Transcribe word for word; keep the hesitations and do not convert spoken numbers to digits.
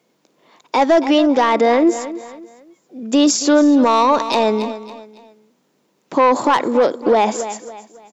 Evergreen Gardens, Dishun Mall and Poh Huat Road West.